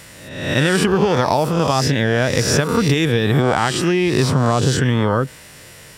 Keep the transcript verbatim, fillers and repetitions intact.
And they were super cool. They're all from the Boston area, except for David, who actually is from Rochester, New York.